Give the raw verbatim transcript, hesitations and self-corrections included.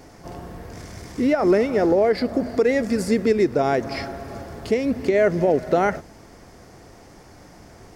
E além, é lógico, previsibilidade. Quem quer voltar